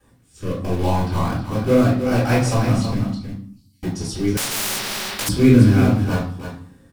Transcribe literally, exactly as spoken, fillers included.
for a long time. But I, I, I sometimes think it's Sweden. Sweden have, have like